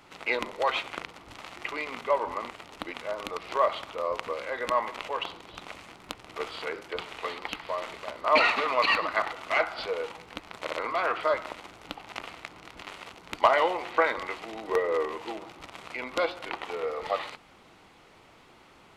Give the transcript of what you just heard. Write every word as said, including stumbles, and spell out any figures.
in Washington between government and the thrust of uh, economic forces. Let's say just plain supply and demand. Now, then what's going to happen? That's, uh, as a matter of fact, my own friend who uh, who invested uh, what